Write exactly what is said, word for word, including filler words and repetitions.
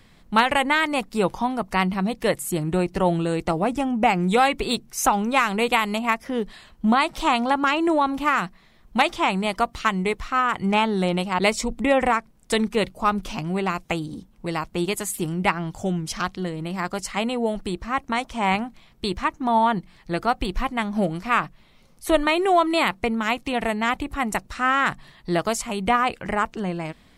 ไม้ระนาดเนี่ยเกี่ยวข้องกับการทำให้เกิดเสียงโดยตรงเลยแต่ว่ายังแบ่งย่อยไปอีกสองอย่างด้วยกันนะคะคือไม้แข็งและไม้นวมค่ะไม้แข็งเนี่ยก็พันด้วยผ้าแน่นเลยนะคะและชุบด้วยรักจนเกิดความแข็งเวลาตีเวลาตีก็จะเสียงดังคมชัดเลยนะคะก็ใช้ในวงปีพาดไม้แข็งปีพาดมอนแล้วก็ปีพาดนางหงค่ะส่วนไม้นวมเนี่ยเป็นไม้ตีระนาดที่พันจากผ้าแล้วก็ใช้ได้รัดหลาย